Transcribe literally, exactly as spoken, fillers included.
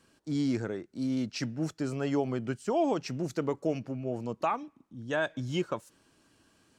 ігри. І чи був ти знайомий до цього, чи був в тебе комп умовно там? Я їхав